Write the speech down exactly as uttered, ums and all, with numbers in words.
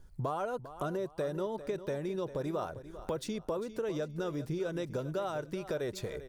બાળક અને તેનો કે તેણીનો પરિવાર પછી પવિત્ર યજ્ઞ વિધિ અને ગંગા આરતી કરે છે.